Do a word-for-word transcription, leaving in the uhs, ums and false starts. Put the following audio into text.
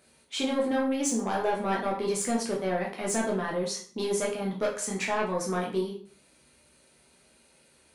She knew of no reason why love might not be discussed with Eric as other matters, music and books and travels, might be.